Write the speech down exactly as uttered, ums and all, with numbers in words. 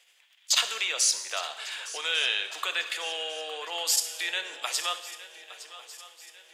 차두리였습니다. 오늘 국가대표로 뛰는 마지막